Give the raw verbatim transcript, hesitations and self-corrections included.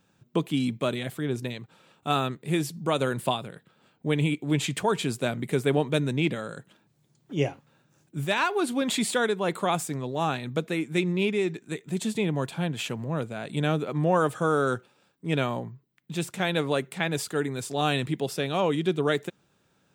bookie buddy, I forget his name, um, his brother and father, when he when she torches them because they won't bend the knee to her. Yeah. That was when she started like crossing the line, but they, they needed, they, they just needed more time to show more of that, you know, more of her, you know, just kind of like kind of skirting this line and people saying, oh, you did the right thing.